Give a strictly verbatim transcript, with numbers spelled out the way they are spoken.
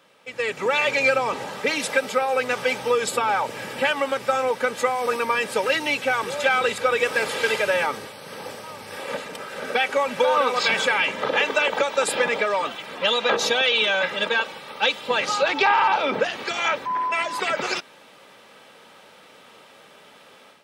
They're dragging it on. He's controlling the big blue sail. Cameron McDonald controlling the mainsail. In he comes. Charlie's got to get that spinnaker down. Back on board oh. Elabache. And they've got the spinnaker on. Elabache uh, in about eighth place. They go! They've got... No, it's not. Look at